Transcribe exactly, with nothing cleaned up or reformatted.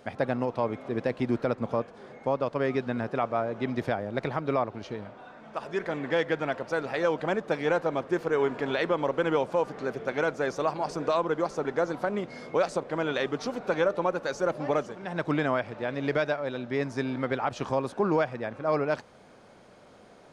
محتاجه النقطه بالتاكيد والثلاث نقاط، فوضع طبيعي جدا انها تلعب جيم دفاعي، لكن الحمد لله على كل شيء. التحضير كان جيد جدا يا كابتن سيد الحقيقه، وكمان التغييرات لما بتفرق، ويمكن اللعيبه لما ربنا بيوفقوا في التغييرات زي صلاح محسن ده امر بيحسب للجهاز الفني ويحسب كمان للعيبه. بتشوف التغييرات ومدى تاثيرها في المباراه ازاي؟ ان احنا كلنا واحد، يعني اللي بدا اللي بينزل اللي ما بيلعبش خالص، كل واحد يعني في الاول والاخر